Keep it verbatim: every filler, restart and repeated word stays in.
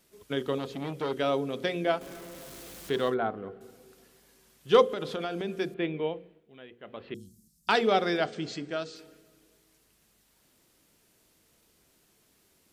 con el conocimiento que cada uno tenga, pero hablarlo. Yo personalmente tengo una discapacidad. Hay barreras físicas